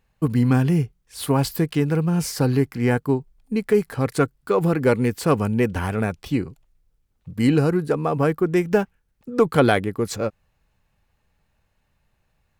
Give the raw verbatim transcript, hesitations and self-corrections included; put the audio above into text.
बिमाले स्वास्थ्य केन्द्रमा शल्यक्रियाको निकै खर्च कभर गर्नेछ भन्ने धारणा थियो। बिलहरू जम्मा भएको देख्दा दुःख लागेको छ।